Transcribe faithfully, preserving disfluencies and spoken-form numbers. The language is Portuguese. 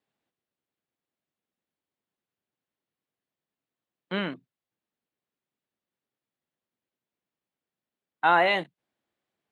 Hum. Ah, é?